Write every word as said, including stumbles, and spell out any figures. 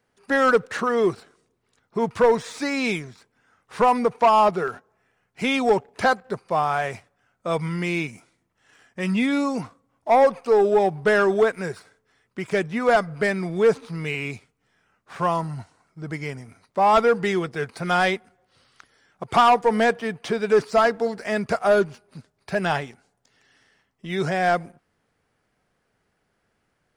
Spirit of truth, who proceeds from the Father, he will testify of me. And you also will bear witness, because you have been with me from the beginning. Father, be with us tonight. A powerful message to the disciples and to us tonight. You have